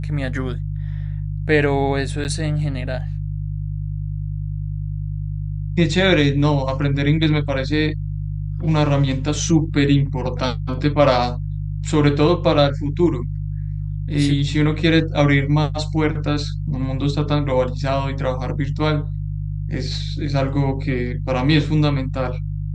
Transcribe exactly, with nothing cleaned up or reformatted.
que me ayude, pero eso es en general. Qué chévere, no, aprender inglés me parece una herramienta súper importante para, sobre todo para el futuro. Y si Sí, uno quiere abrir más puertas, el mundo está tan globalizado y trabajar virtual es, es algo que para mí es fundamental.